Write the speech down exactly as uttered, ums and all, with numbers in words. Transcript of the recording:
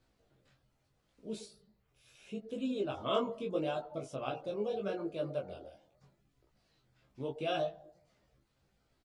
उस फितरी इल्हाम की बुनियाद पर सवाल करूंगा जो मैंने उनके अंदर डाला है। वो क्या है?